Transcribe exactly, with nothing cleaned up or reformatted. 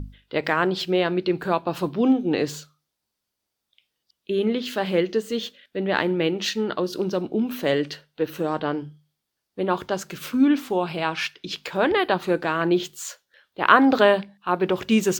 der gar nicht mehr mit dem Körper verbunden ist. Ähnlich verhält es sich, wenn wir einen Menschen aus unserem Umfeld befördern. Wenn auch das Gefühl vorherrscht, ich könne dafür gar nichts, der andere habe doch dieses